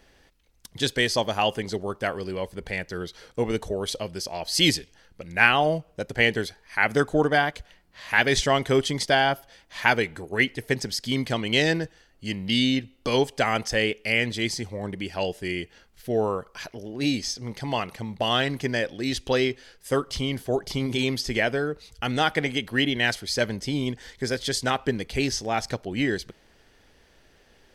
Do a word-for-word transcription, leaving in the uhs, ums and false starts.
just based off of how things have worked out really well for the Panthers over the course of this offseason. But now that the Panthers have their quarterback, have a strong coaching staff, have a great defensive scheme coming in, you need both Dante and J C Horn to be healthy for at least, I mean, come on, combined can they at least play thirteen, fourteen games together? I'm not going to get greedy and ask for seventeen because that's just not been the case the last couple years. But